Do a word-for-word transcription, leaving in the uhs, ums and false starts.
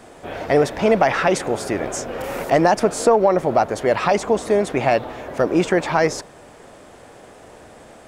And it was painted by high school students. And that's what's so wonderful about this. We had high school students, we had from East Ridge High School,